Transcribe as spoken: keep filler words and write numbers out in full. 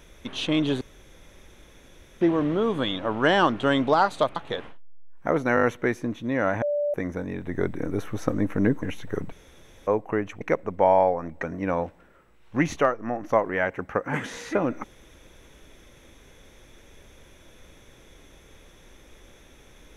changes. They were moving around during blastoff. I was an aerospace engineer. I had things I needed to go do. This was something for nuclears to go do. Oak Ridge, pick up the ball and, and you know, restart the molten salt reactor. Pro I was so.